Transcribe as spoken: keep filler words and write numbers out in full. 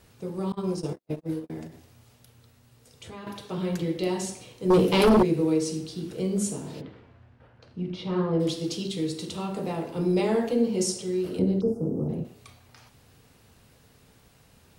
The wrongs are everywhere. Trapped behind your desk in the angry voice you keep inside, you challenge the teachers to talk about American history in a different way.